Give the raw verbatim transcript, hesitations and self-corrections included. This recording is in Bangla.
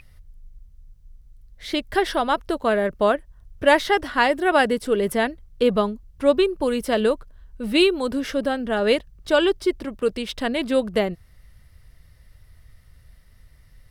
শিক্ষা সমাপ্ত করার পর, প্রসাদ হায়দ্রাবাদে চলে যান এবং প্রবীণ পরিচালক ভি. মধুসূদন রাওয়ের চলচ্চিত্র প্রতিষ্ঠানে যোগ দেন।